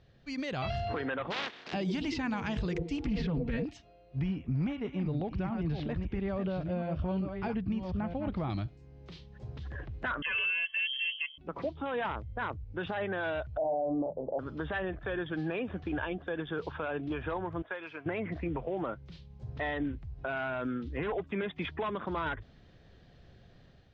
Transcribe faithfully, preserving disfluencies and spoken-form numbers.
Goedemiddag. Goedemiddag hoor. Uh, jullie zijn nou eigenlijk typisch zo'n band die midden in de lockdown, in de slechte periode, uh, gewoon uit het niets naar voren kwamen. Ja, dat klopt wel, ja. ja we, zijn, uh, um, we zijn in twintig negentien, eind tweeduizend, of uh, de zomer van twintig negentien begonnen. En um, heel optimistisch plannen gemaakt.